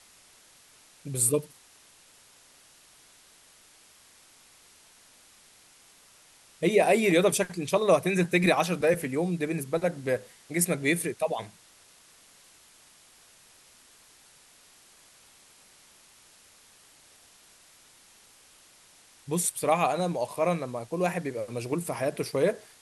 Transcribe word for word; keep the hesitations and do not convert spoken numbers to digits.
بالظبط. هي اي رياضه بشكل، ان شاء الله لو هتنزل تجري عشر دقائق في اليوم، ده بالنسبه لك ب- جسمك بيفرق طبعا. بص بصراحه انا مؤخرا لما كل واحد بيبقى مشغول في حياته شويه،